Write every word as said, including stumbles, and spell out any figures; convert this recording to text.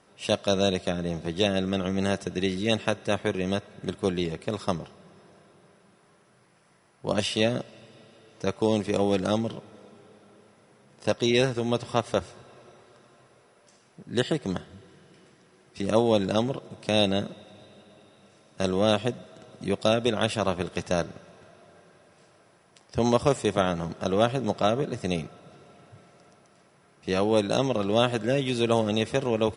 شق ذلك عليهم، فجاء المنع منها تدريجيا حتى حرمت بالكلية كالخمر. وأشياء تكون في أول الأمر ثقيلة ثم تخفف لحكمة. في أول الأمر كان الواحد يقابل عشرة في القتال، ثم خفف عنهم الواحد مقابل اثنين. في أول الأمر الواحد لا يجوز له أن يفر ولو